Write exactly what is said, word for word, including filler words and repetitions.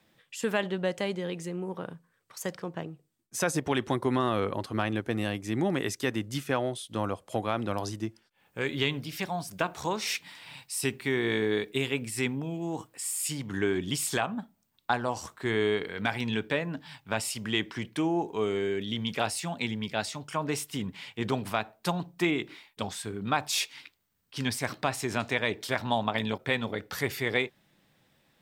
cheval de bataille d'Éric Zemmour euh, pour cette campagne. Ça, c'est pour les points communs euh, entre Marine Le Pen et Éric Zemmour, mais est-ce qu'il y a des différences dans leur programme, dans leurs idées ? Euh, il y a une différence d'approche, c'est que Éric Zemmour cible l'islam, alors que Marine Le Pen va cibler plutôt euh, l'immigration et l'immigration clandestine. Et donc va tenter, dans ce match qui ne sert pas ses intérêts, clairement Marine Le Pen aurait préféré